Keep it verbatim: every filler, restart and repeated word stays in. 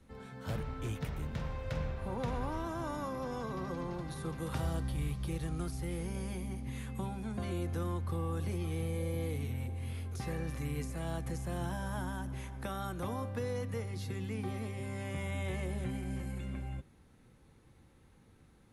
हर एक दिन हो सुबह की किरणों से उम्मीदों को लिए चलती साथ साथ कांधों पे देश लिए।